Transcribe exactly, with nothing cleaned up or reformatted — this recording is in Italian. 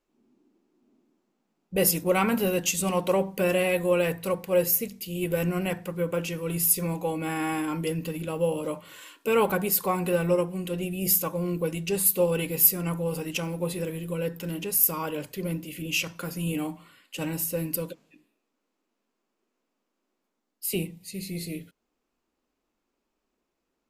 Beh, sicuramente se ci sono troppe regole, troppo restrittive, non è proprio piacevolissimo come ambiente di lavoro, però capisco anche dal loro punto di vista, comunque di gestori, che sia una cosa, diciamo così, tra virgolette, necessaria, altrimenti finisce a casino, cioè nel senso che... Sì, sì, sì, sì.